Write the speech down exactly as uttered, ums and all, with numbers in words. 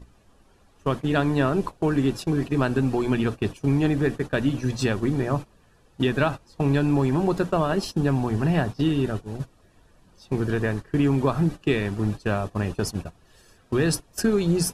중학교 일 학년 코올리기 친구들끼리 만든 모임을 이렇게 중년이 될 때까지 유지하고 있네요. 얘들아, 송년 모임은 못했다만 신년 모임은 해야지 라고 친구들에 대한 그리움과 함께 문자 보내주셨습니다. 웨스트 이스트